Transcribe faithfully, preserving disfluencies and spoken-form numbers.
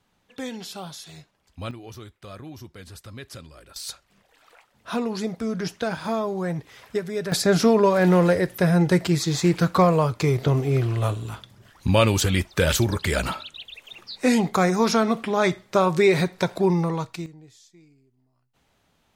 pensaaseen. Manu osoittaa ruusupensasta metsänlaidassa. Halusin pyydystää hauen ja viedä sen Suloenolle, että hän tekisi siitä kalakeiton illalla. Manu selittää surkeana. En kai osannut laittaa viehettä kunnolla kiinni siimaan.